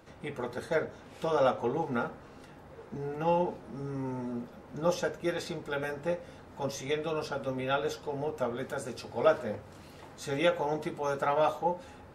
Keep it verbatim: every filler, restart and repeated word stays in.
y proteger toda la columna, no, no se adquiere simplemente consiguiendo unos abdominales como tabletas de chocolate. Sería con un tipo de trabajo